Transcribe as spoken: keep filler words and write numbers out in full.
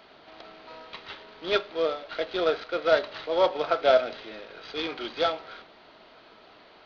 Мне бы хотелось сказать слова благодарности своим друзьям,